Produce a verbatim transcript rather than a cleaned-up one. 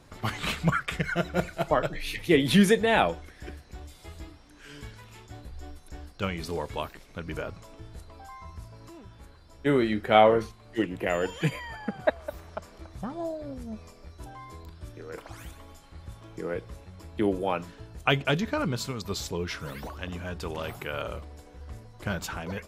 Mark, yeah, use it now. Don't use the warp block. That'd be bad. Do it, you coward. Do it, you coward. Do it. Do it. Do a one. I, I do kind of miss when it was the slow shroom, and you had to, like, uh, kind of time it